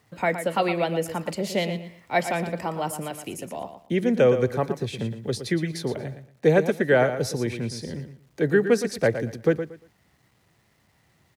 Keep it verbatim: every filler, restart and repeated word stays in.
parts of how we run this competition are starting to become less and less feasible. Even though the competition was two weeks away, they had to figure out a solution soon. The group was expected to put